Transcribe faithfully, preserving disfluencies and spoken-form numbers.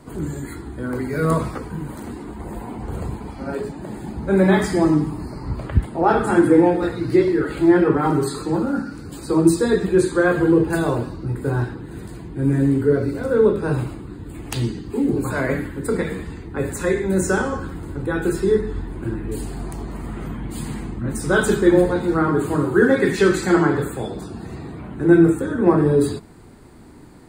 There we go. All right. Then the next one, a lot of times they won't let you get your hand around this corner. So instead you just grab the lapel like that. And then you grab the other lapel. And, ooh, sorry, it's okay. I tighten this out. I've got this here. And I just, right, so that's if they won't let you around the corner. Rear naked choke's kind of my default. And then the third one is